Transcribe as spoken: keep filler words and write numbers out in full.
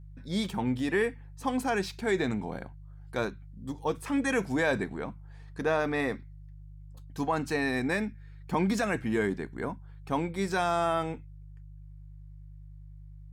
이 경기를 성사를 시켜야 되는 거예요. 그러니까 누, 어, 상대를 구해야 되고요. 그 다음에 두 번째는 경기장을 빌려야 되고요. 경기장